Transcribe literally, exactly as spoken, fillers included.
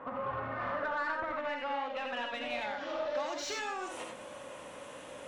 There's a lot of purple and gold coming up in here. Gold shoes.